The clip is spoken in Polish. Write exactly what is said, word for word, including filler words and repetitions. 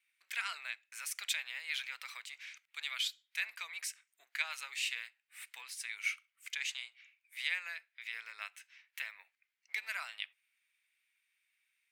realne zaskoczenie, jeżeli o to chodzi, ponieważ ten komiks ukazał się w Polsce już wcześniej, wiele, wiele lat temu. Generalnie